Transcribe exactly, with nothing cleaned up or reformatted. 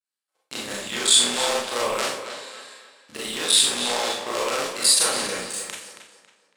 In a use more program, the use more program is terminated.